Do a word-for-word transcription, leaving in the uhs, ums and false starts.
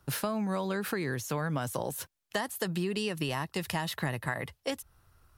Foam roller for your sore muscles. That's the beauty of the Active Cash credit card. It's